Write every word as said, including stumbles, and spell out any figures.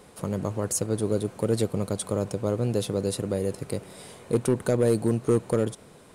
ফোনে বা হোয়াটসঅ্যাপে যোগাযোগ করে যে কোনো কাজ করাতে পারবেন দেশে বা দেশের বাইরে থেকে। এই টোটকা বা এই গুণ প্রয়োগ করার